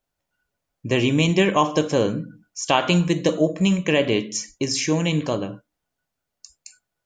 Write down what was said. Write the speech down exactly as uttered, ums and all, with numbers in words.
The remainder of the film, starting with the opening credits, is shown in color.